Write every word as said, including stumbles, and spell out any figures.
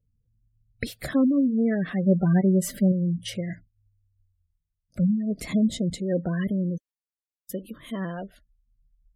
Become aware how your body is feeling in the chair. Bring your attention to your body and the that you have.